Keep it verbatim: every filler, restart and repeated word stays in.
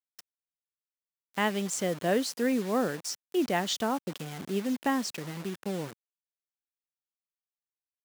Having said those three words, he dashed off again even faster than before.